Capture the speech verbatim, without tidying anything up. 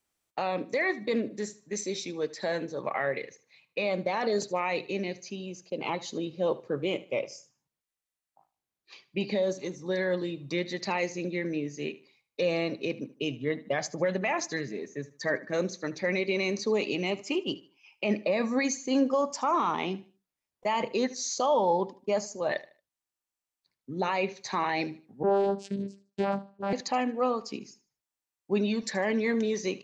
um, there has been this, this issue with tons of artists, and that is why N F Ts can actually help prevent this. Because it's literally digitizing your music, and it, it you're, that's the, where the masters is. It ter- comes from turning it into an N F T. And every single time that it's sold, guess what? Lifetime royalties. Lifetime royalties. When you turn your music